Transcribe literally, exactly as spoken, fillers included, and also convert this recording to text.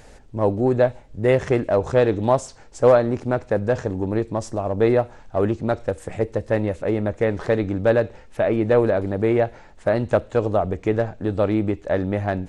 موجودة داخل أو خارج مصر، سواء ليك مكتب داخل جمهورية مصر العربية أو ليك مكتب في حتة تانية في أي مكان خارج البلد في أي دولة أجنبية، فأنت بتخضع بكده لضريبة المهن